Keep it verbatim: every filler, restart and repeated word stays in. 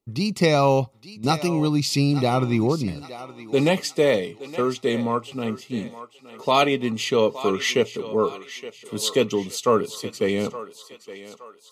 Detail, Detail, nothing really seemed nothing out of the ordinary. The next day, Thursday, March nineteenth, Claudia didn't show up for her shift at work, which was scheduled to start at six a.m.